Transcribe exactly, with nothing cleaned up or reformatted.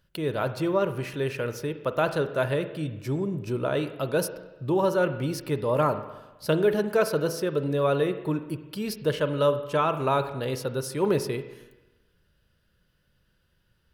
के राज्यवार विश्लेषण से पता चलता है कि जून, जुलाई, अगस्त दो हजार बीस के दौरान संगठन का सदस्य बनने वाले कुल इक्कीस दशमलव चार लाख नए सदस्यों में से